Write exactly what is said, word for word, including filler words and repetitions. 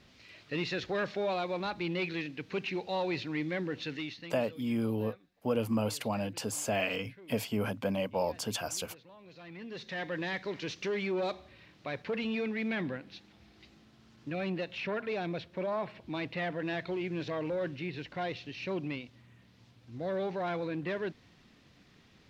Then he says, wherefore I will not be negligent to put you always in remembrance of these things. That you would have most wanted to say if you had been able to testify. As long as I'm in this tabernacle to stir you up by putting you in remembrance, knowing that shortly I must put off my tabernacle, even as our Lord Jesus Christ has showed me. Moreover, I will endeavor